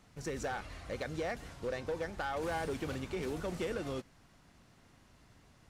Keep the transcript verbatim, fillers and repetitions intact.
Caesar hãy cảnh giác, tôi đang cố gắng tạo ra được cho mình những cái hiệu ứng khống chế là người